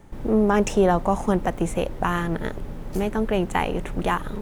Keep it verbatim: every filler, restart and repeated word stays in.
บางทีเราก็ควรปฏิเสธบ้างนะไม่ต้องเกรงใจทุกอย่าง